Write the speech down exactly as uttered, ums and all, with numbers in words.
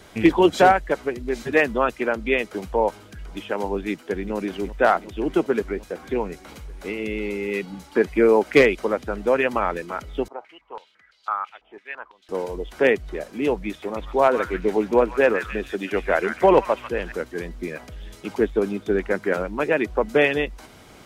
Difficoltà sì. Vedendo anche l'ambiente un po', diciamo così, per i non risultati, soprattutto per le prestazioni, e perché ok, con la Sampdoria male, ma soprattutto a, a Cesena contro lo Spezia, lì ho visto una squadra che dopo il due a zero ha smesso di giocare, un po' lo fa sempre la Fiorentina in questo inizio del campionato, magari fa bene